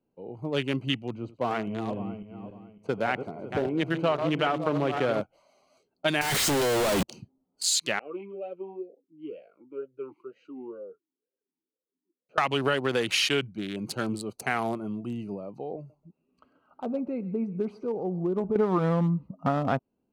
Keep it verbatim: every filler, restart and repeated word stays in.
like in people just buying in to that kind of thing. If you're talking about from like a an actual like scouting level, yeah, they're they're for sure probably right where they should be in terms of talent and league level. I think they, they there's still a little bit of room. Uh, I